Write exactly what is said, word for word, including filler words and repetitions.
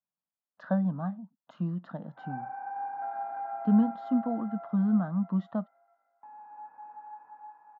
tredje maj tyve treogtyve. Det møntsymbol vil pryde mange busstops